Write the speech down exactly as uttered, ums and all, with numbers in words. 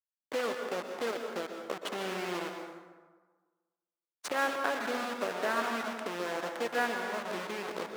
Pikipiki pikipiki ocung i yo. Cal adungu pa dano ma kiyero ki rangi ma bulu.